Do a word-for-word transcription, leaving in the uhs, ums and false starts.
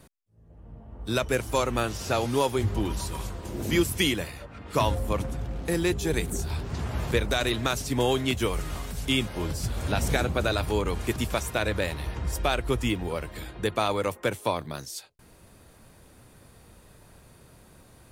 La performance ha un nuovo impulso. Più stile, comfort e leggerezza. Per dare il massimo ogni giorno. Impulse, la scarpa da lavoro che ti fa stare bene. Sparco Teamwork, the power of performance.